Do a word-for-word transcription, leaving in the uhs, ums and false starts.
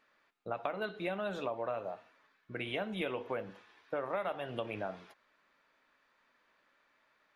La part del piano és elaborada, brillant i eloqüent, però rarament dominant.